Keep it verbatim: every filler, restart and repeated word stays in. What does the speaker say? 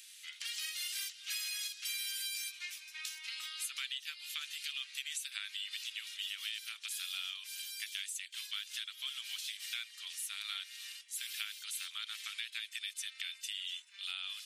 สบายดีท่านผู้ฟังที่เคารพที่นี่สถานีวิทยุ วี โอ เอ ภาคภาษาลาวกระจายเสียงทุกวันจากนครหลวงวอชิงตันของสหรัฐซึ่งท่านก็สามารถรับฟังได้ทางอินเทอร์เน็ตเช่นกันที่ ลาว